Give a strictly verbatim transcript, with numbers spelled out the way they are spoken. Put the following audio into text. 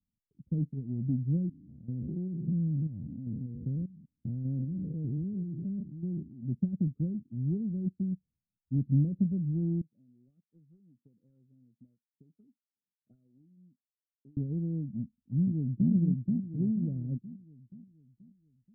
place that will be great. The track is great, really racy, with multiple grooves and lots of room, said Arizona's Mark Schaefer. Uh, we were able, we were, we were, we were, we were,